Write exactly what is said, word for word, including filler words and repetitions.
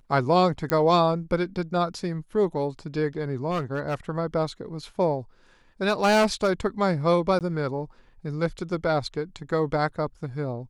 I longed to go on, but it did not seem frugal to dig any longer after my basket was full, and at last I took my hoe by the middle and lifted the basket to go back up the hill.